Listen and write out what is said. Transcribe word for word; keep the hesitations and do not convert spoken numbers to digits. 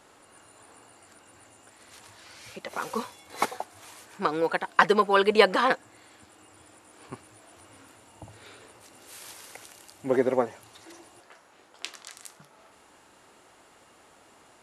හිටපන්කෝ. මං ඔකට අදම පොල් ගෙඩියක් ගහන. උඹ ගෙදර බලන්න.